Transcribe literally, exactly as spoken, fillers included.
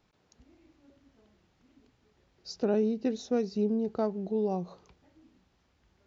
строительство зимников гулаг